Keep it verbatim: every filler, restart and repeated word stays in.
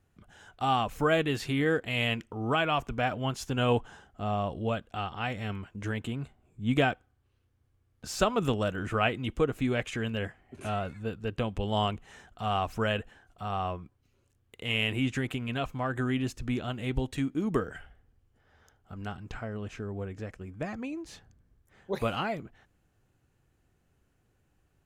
Uh, Fred is here and right off the bat wants to know uh, what uh, I am drinking. You got some of the letters right, and you put a few extra in there uh, that, that don't belong, uh, Fred. Um, and he's drinking enough margaritas to be unable to Uber. I'm not entirely sure what exactly that means, Wait. but I'm...